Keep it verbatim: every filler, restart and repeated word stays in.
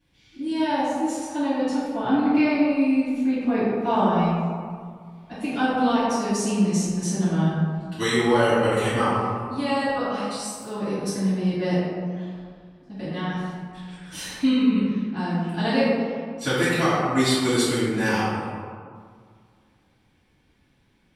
Yes, this is kind of a tough one. I'm gonna go three point five. I think I'd like to have seen this in the cinema. Were you aware when it came out? Yeah, but I just thought it was gonna be a bit, a bit naff. um, and I don't. So think about Reese Witherspoon now.